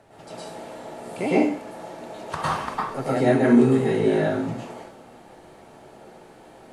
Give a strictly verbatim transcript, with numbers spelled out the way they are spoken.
Okay? Okay, I'm going to move the... Um,